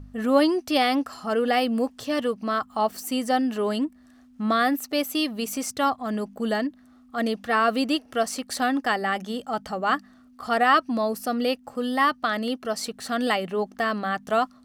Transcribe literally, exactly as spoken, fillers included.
rowing ट्याङ्कहरूलाई मुख्य रूपमा of season rowing, मांसपेसी विशिष्ट अनुकूलन अनि प्राविधिक प्रशिक्षणका लागि अथवा खराब मौसमले खुल्ला पानी प्रशिक्षणलाई रोक्दा मात्र